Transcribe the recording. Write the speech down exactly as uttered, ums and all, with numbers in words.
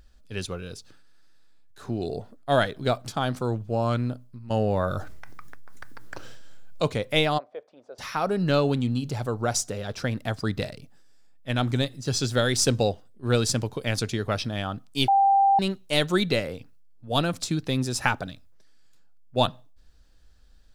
it is what it is. Cool. All right, we got time for one more. Okay, Aeon fifteen says, how to know when you need to have a rest day. I train every day. And I'm going to, just as very simple, really simple answer to your question, Aeon. If you're training every day, one of two things is happening. One,